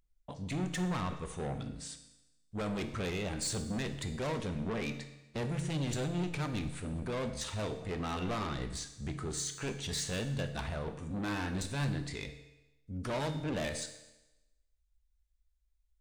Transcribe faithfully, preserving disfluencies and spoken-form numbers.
Due to our performance. When we pray and submit to God and wait, everything is only coming from God's help in our lives, because Scripture said that the help of man is vanity. God bless.